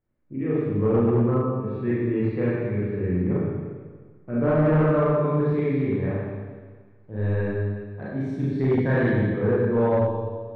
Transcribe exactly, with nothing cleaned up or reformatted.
Biliyorsun böyle durumlar e, sürekli değişken gösterebiliyor. Ha, ben biraz daha bu konuda şeyciyim ya. Ee, ha, içgüdüsel iter gibi böyle doğal.